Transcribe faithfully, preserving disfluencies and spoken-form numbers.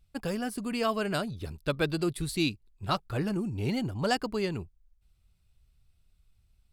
కైలాసగిరి ఆవరణ ఎంత పెద్దదో చూసి నా కళ్ళను నేనే నమ్మలేకపోయాను!